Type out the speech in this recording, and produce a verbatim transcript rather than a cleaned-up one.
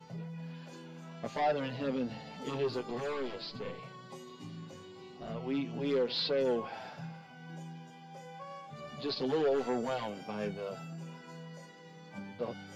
Our Father in heaven, it is a glorious day. Uh, we, we are so just a little overwhelmed by the, the